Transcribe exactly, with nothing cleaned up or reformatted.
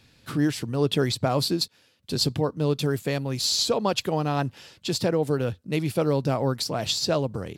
Careers for Military Spouses to support military families. So much going on. Just head over to Navy Federal dot org slash celebrate.